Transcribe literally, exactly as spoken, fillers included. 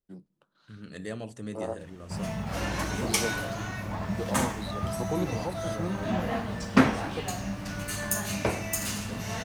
مهم. اللي هي مالتي ميديا تقريبا، صح؟ بالظبط. اه بالظبط، فكل تخصص منهم بيبقى فيه تخصص.